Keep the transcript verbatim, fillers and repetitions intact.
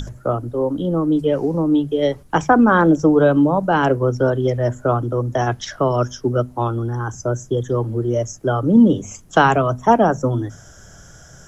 رفراندوم اینو میگه اونو میگه. اصلا منظور ما برگزاری رفراندوم در چارچوب قانون اساسی جمهوری اسلامی نیست، فراتر از اونه.